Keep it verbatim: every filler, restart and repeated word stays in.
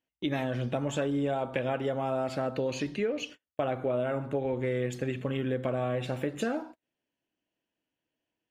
Y nada, nos sentamos ahí a pegar llamadas a todos sitios para cuadrar un poco que esté disponible para esa fecha.